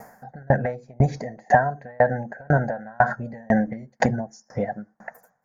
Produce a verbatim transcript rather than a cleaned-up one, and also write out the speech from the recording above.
Daten, welche nicht entfernt werden, können danach wieder im Bild genutzt werden.